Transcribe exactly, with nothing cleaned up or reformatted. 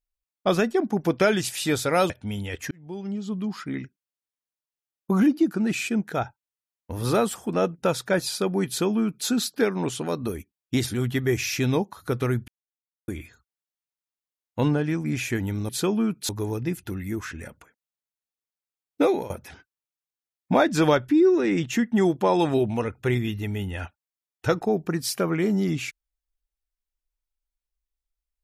А затем попытались все сразу от меня, чуть было не задушили. Погляди-ка на щенка. В засуху надо таскать с собой целую цистерну с водой, если у тебя щенок, который пьет их. Он налил еще немного, целую цугу воды в тулью шляпы. Ну вот. Мать завопила и чуть не упала в обморок при виде меня. Такого представления еще